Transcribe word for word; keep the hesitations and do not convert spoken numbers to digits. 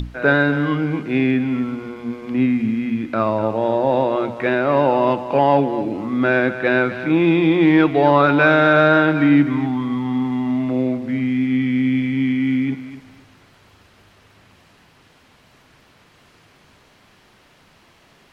إني أراك وقومك في ضلال مبين